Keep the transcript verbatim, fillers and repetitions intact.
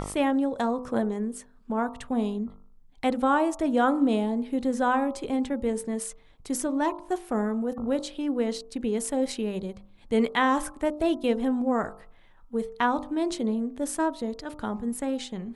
Samuel L. Clemens, Mark Twain, advised a young man who desired to enter business to select the firm with which he wished to be associated, then ask that they give him work, without mentioning the subject of compensation.